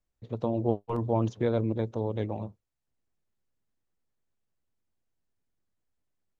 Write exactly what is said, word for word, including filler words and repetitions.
लेता हूँ, gold bonds भी अगर मिले तो वो ले लूँगा।